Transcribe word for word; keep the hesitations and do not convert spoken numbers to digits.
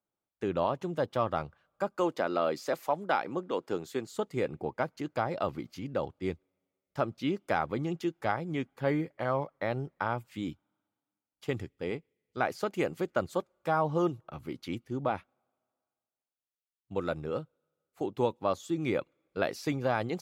Từ đó chúng ta cho rằng các câu trả lời sẽ phóng đại mức độ thường xuyên xuất hiện của các chữ cái ở vị trí đầu tiên, thậm chí cả với những chữ cái như K L N R V. Trên thực tế, lại xuất hiện với tần suất cao hơn ở vị trí thứ ba. Một lần nữa, phụ thuộc vào suy nghiệm lại sinh ra những